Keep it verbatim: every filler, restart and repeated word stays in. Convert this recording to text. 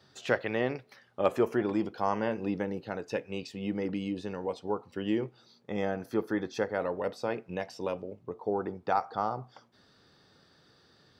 checking in. Uh, feel free to leave a comment, leave any kind of techniques you may be using or what's working for you, and feel free to check out our website, next level recording dot com.